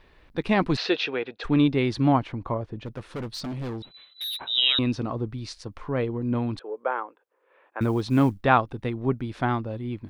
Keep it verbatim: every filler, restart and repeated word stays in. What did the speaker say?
The camp was situated twenty days' march from Carthage at the foot of some hills. Lions and other beasts of prey were known to abound, and there was no doubt that they would be found that evening.